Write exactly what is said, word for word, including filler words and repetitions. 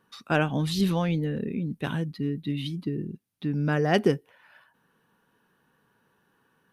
Alors en vivant une, une période de de vie de de malade